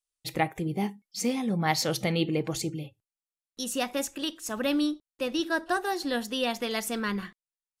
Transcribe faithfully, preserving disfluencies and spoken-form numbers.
nuestra actividad sea lo más sostenible posible. Y si haces clic sobre mí, te digo todos los días de la semana.